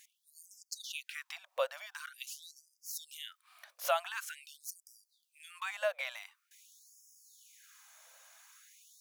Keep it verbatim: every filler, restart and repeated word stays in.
शिकेतील पदवीधर असलेला सुन्या चांगल्या संधीसाठी मुंबईला गेले.